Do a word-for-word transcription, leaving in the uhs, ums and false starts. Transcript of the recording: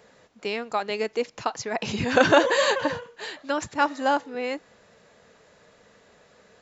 Damn, got negative thoughts right here. No self love man.